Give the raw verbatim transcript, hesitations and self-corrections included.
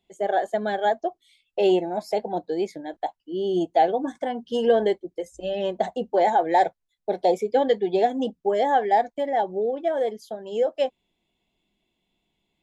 ese, ese mal rato e ir, no sé, como tú dices, una taquita, algo más tranquilo donde tú te sientas y puedas hablar, porque hay sitios donde tú llegas ni puedes hablarte de la bulla o del sonido que